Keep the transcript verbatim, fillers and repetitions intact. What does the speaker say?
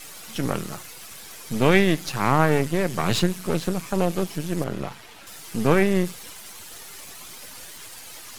주지 말라. 너희 자아에게 마실 것을 하나도 주지 말라. 너희